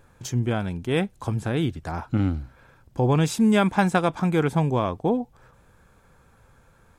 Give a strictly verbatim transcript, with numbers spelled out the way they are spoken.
준비하는 게 검사의 일이다. 음. 법원은 심리한 판사가 판결을 선고하고